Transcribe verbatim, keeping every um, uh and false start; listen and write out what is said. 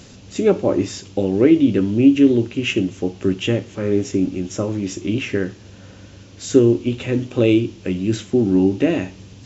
Singapore is already the major location for project financing in Southeast Asia, so it can play a useful role there.